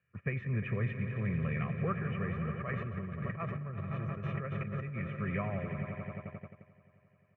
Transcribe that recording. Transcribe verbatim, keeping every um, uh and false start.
facing the choice between laying off workers, raising the prices of the customers, as the stress continues for y'all.